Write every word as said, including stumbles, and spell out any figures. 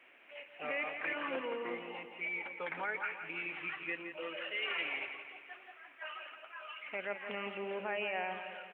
Sabi ko si Tito Mark, bibigyan daw siya eh. Sarap ng buhay ah.